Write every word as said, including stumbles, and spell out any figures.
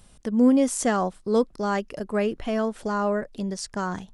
The moon itself looked like a great pale flower in the sky.